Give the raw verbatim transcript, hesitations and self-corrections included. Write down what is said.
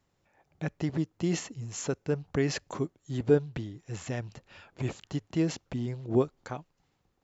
activities in certain places could even be exempt with details being worked out